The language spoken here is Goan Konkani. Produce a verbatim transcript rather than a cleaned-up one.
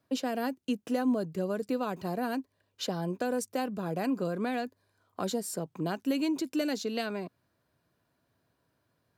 शारांत इतल्या मध्यवर्ती वाठारांत शांत रस्त्यार भाड्यान घर मेळत अशें सपनांत लेगीत चिंतलें नाशिल्लें हावें.